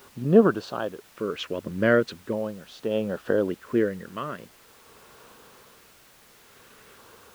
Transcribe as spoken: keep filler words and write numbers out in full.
You never decide at first, while the merits of going or staying are fairly clear in your mind.